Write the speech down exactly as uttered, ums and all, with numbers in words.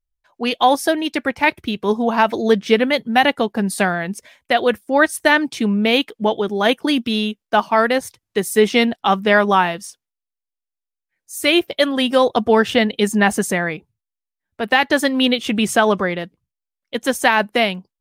We also need to protect people who have legitimate medical concerns that would force them to make what would likely be the hardest decision of their lives. Safe and legal abortion is necessary, but that doesn't mean it should be celebrated. It's a sad thing,